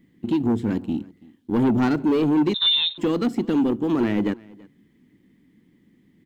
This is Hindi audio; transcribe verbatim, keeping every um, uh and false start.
की घोषणा की। वहीं भारत में हिंदी चौदह सितंबर को मनाया जाता है।